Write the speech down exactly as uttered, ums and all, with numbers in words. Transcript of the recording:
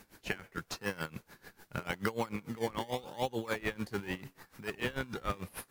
chapter ten, uh, going going all, all the way into the, the end of